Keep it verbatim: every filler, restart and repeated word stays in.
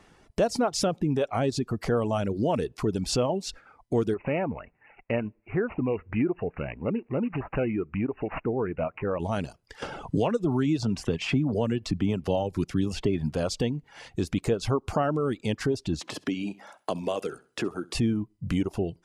That's not something that Isaac or Carolina wanted for themselves or their family. And here's the most beautiful thing. Let me let me just tell you a beautiful story about Carolina. One of the reasons that she wanted to be involved with real estate investing is because her primary interest is to be a mother to her two beautiful